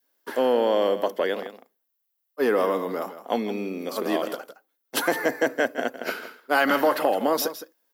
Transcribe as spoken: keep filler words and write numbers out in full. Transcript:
Och buttpluggarna. Vad ger du över om jag? Ja, men jag skulle ja, ha det. Nej, men vart har man sig?